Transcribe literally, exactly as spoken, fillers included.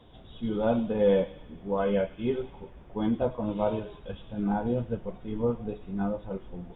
ciudad de Guayaquil cuenta con varios escenarios deportivos destinados al fútbol.